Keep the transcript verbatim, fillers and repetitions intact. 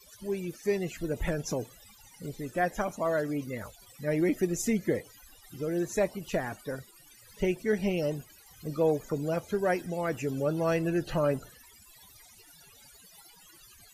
before you finish with a pencil. You see, that's how far I read now. Now you ready for the secret? You go to the second chapter, take your hand and go from left to right margin, one line at a time.